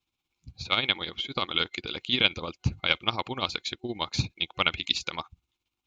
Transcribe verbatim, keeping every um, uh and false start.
See aine mõjub südamelöökidele kiirendavalt, ajab naha punaseks ja kuumaks ning paneb higistama.